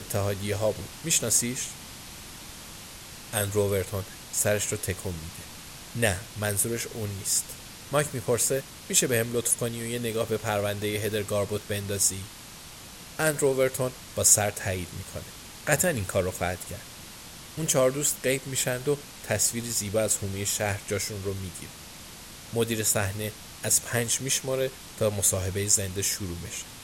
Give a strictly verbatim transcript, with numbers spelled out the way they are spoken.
اتحادیه ها بود. میشناسیش؟ اندرو اوورتون سرش رو تکون میده. نه، منظورش اون نیست. مایک میپرسه میشه به هم لطف کنی و یه نگاه به پرونده هدر گاربوت بندازی؟ اندرو اوورتون با سر تایید میکنه. قطعا این کار رو خواهد کرد. اون چهار دوست غیب میشند و تصویری زیبا از حومه شهر جاشون رو میگیره. مدیر صحنه از پنج میشماره تا مصاحبه زنده شروع بشه.